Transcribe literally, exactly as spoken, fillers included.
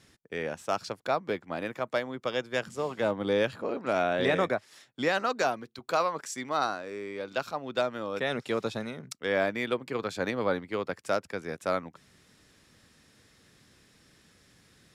עשה עכשיו קאמבק, מעניין כמה פעמים הוא ייפרד ויחזור גם, לאיך קוראים לה? ליה נוגה. ליה נוגה, מתוקה במקסימה, ילדה חמודה מאוד. כן, מכיר אותה שנים? אני לא מכיר אותה שנים, אבל אני מכיר אותה קצת כזה, יצא לנו